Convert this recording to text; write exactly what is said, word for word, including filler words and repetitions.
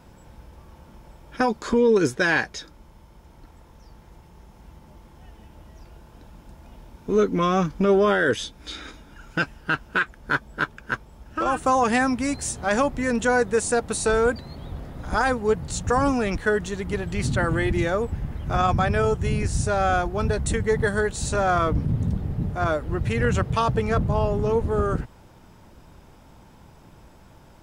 How cool is that? Look, Ma, no wires. Well, fellow ham geeks, I hope you enjoyed this episode. I would strongly encourage you to get a D-Star radio. Um, I know these uh, one point two gigahertz uh, uh, repeaters are popping up all over